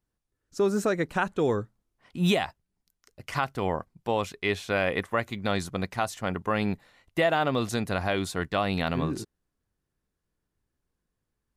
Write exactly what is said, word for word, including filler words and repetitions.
So is this like a cat door? Yeah, a cat door, but it uh, it recognises when the cat's trying to bring dead animals into the house or dying animals.